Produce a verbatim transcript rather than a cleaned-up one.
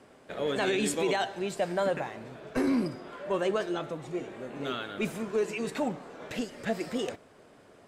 Oh, no, we used, to be the, we used to have another band. Well, they weren't the Love Dogs really. But no, no. We, it, was, it was called Pete, Perfect Peter.